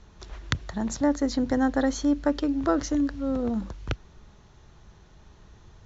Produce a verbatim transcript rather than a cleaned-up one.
трансляция чемпионата россии по кикбоксингу